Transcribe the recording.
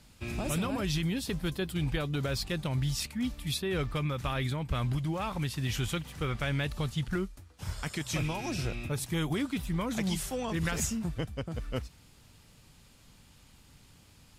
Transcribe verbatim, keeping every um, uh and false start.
Ouais, oh non, vrai. Moi j'ai mieux, c'est peut-être une paire de baskets en biscuit, tu sais, euh, comme euh, par exemple un boudoir, mais c'est des chaussures que tu peux pas mettre quand il pleut. Ah, que tu manges ? Parce que oui, ou que tu manges. Ah, ou... qui font un peu. Et merci.